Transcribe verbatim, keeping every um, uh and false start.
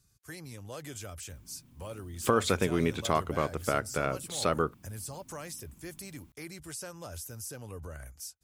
Premium luggage options. First, I think we need to talk about the fact that Cyber... And it's all priced at fifty to eighty percent less than similar brands.